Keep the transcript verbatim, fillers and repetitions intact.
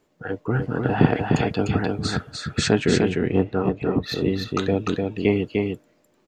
My grandmother had cataracts surgery and now can see clearly again.